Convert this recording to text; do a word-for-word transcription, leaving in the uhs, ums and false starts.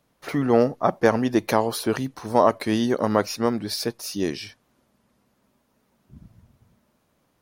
Plus long a permis des carrosseries pouvant accueillir un maximum de sept sièges.